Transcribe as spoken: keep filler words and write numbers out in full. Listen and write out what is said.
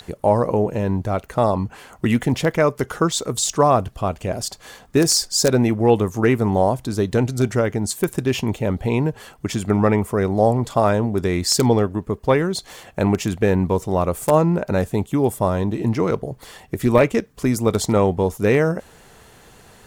R O N dot com, where you can check out the Curse of Strahd podcast. This, set in the world of Ravenloft, is a Dungeons and Dragons fifth edition campaign, which has been running for a long time with a similar group of players, and which has been both a lot of fun, and I think you will find enjoyable. If you like it, please let us know both there